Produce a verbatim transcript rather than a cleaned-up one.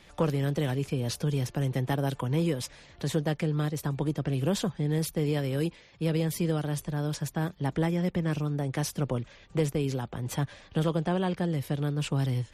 coordinó entre Galicia y Asturias para intentar dar con ellos. Resulta que el mar está un poquito peligroso en este día de hoy y habían sido arrastrados hasta la playa de Penarronda en Castropol, desde Isla Pancha. Nos lo contaba el alcalde Fernando Suárez.